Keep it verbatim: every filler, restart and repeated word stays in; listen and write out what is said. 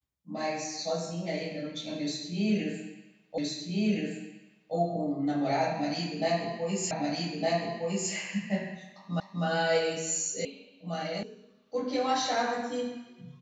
mas sozinha ainda, não tinha meus filhos, ou meus filhos, ou com um namorado, marido, né, depois, marido, né, depois, mas uma época, porque eu achava que